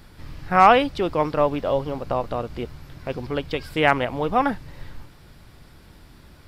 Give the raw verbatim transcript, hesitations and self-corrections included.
hỏi chui control video nhưng mà to to tiệt hay cùng click check xem nè mùi phóng nè